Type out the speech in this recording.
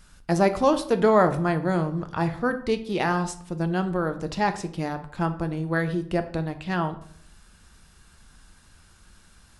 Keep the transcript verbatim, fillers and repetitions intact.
As I closed the door of my room, I heard Dickie ask for the number of the taxicab company where he kept an account.